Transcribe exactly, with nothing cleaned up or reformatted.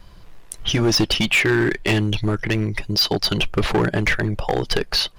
He was a teacher and marketing consultant before entering politics.